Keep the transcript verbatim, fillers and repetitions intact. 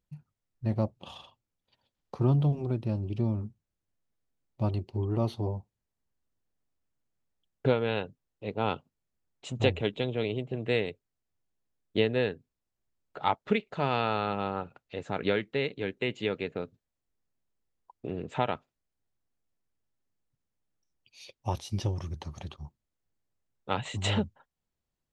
내가 하, 그런 동물에 대한 이름을 많이 몰라서, 그러면 내가 진짜 어, 결정적인 힌트인데 얘는 아프리카에 살아. 열대, 열대 지역에서 음, 살아. 아, 진짜 모르겠다, 그래도. 아, 진짜? 이건,